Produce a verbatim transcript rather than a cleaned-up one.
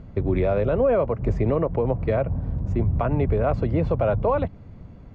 seguridad de la nueva, porque si no nos podemos quedar sin pan ni pedazo, y eso para todas las